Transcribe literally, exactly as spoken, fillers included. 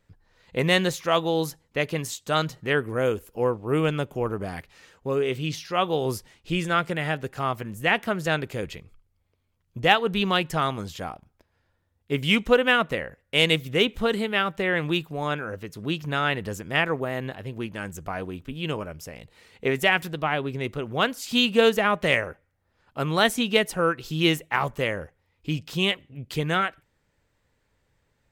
And then the struggles that can stunt their growth or ruin the quarterback. Well, if he struggles, he's not going to have the confidence. That comes down to coaching. That would be Mike Tomlin's job. If you put him out there, and if they put him out there in week one, or if it's week nine, it doesn't matter when. I think week nine is the bye week, but you know what I'm saying. If it's after the bye week and they put, once he goes out there, unless he gets hurt, he is out there. He can't, cannot